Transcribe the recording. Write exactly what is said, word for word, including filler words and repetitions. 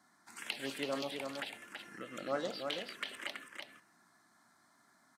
Retiramos, retiramos los manuales. manuales.